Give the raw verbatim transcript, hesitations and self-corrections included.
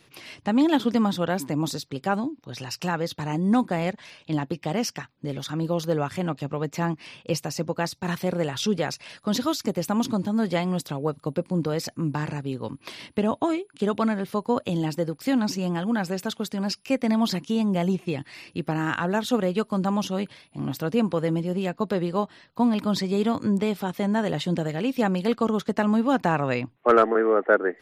También en las últimas horas te hemos explicado pues, las claves para no caer en la picaresca de los amigos de lo ajeno que aprovechan estas épocas para hacer de las suyas. Consejos que te estamos contando ya en nuestra web cope.es barra Vigo. Pero hoy quiero poner el foco en las deducciones y en algunas de estas cuestiones que tenemos aquí en Galicia. Y para hablar sobre ello contamos hoy en nuestro tiempo de Mediodía Cope Vigo con el conselleiro de Facenda de la Xunta de Galicia, Miguel Corgos. Que tal? Moi boa tarde. Hola, moi boa tarde.